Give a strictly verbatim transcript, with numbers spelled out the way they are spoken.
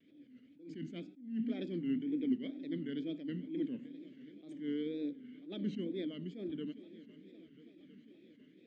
Donc c'est une chance unique pour la région de, de, de Louga et même des régions quand même limitrophes. Parce que la mission, la mission de demain,